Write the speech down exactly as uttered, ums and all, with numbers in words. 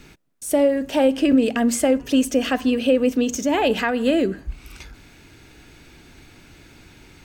So, Kei Akumi, I'm so pleased to have you here with me today. How are you?